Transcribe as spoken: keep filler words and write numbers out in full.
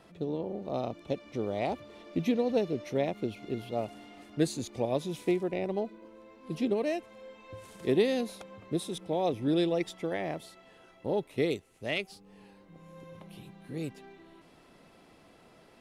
pillow uh, pet giraffe. Did you know that the giraffe is, is uh, Missus Claus's favorite animal? Did you know that? It is. Missus Claus really likes giraffes. Okay, thanks. Okay, great.